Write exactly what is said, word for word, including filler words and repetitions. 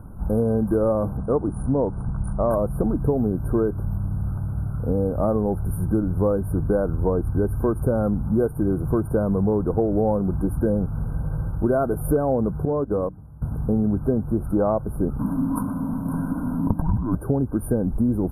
And uh, holy smoke, uh, somebody told me a trick, and I don't know if this is good advice or bad advice, but that's the first time, yesterday was the first time I mowed the whole lawn with this thing without a cell and a plug up, and you would think just the opposite. twenty percent diesel